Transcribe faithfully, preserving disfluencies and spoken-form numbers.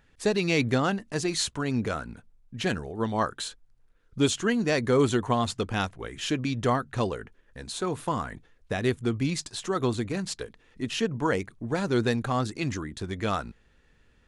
Setting a gun as a spring gun. General remarks. The string that goes across the pathway should be dark-colored and so fine that if the beast struggles against it, it should break rather than cause injury to the gun.